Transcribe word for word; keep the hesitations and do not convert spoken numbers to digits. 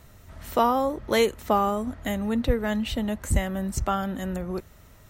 Fall, late fall, and winter run Chinook salmon spawn in the